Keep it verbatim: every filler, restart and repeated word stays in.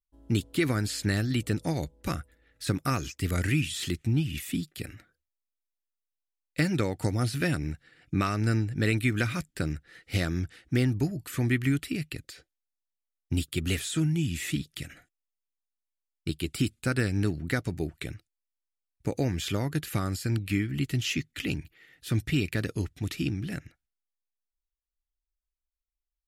Nicke var en snäll liten apa som alltid var rysligt nyfiken. En dag kom hans vän, mannen med den gula hatten, hem med en bok från biblioteket. Nicke blev så nyfiken. Nicke tittade noga på boken. På omslaget fanns en gul liten kyckling som pekade upp mot himlen.